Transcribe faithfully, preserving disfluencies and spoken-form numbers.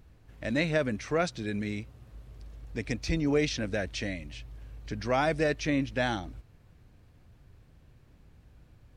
And they have entrusted in me the continuation of that change, to drive that change down.